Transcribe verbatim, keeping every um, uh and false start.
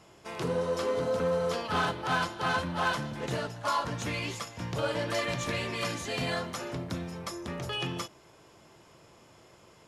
Ooh, pop, pop, pop, pop, we took all the trees, put them in a tree museum.